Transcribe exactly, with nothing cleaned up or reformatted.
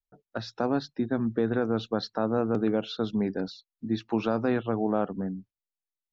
Està bastida en pedra desbastada de diverses mides, disposada irregularment.